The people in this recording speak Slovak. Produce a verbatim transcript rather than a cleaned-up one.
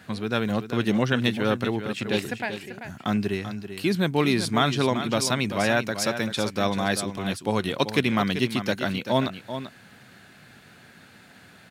Som zvedavý na odpovede. Môžem hneď prvú prečítať. Andrie. Kým sme boli s manželom iba sami dvaja, tak sa ten čas dal nájsť úplne v pohode. Odkedy máme deti, tak ani on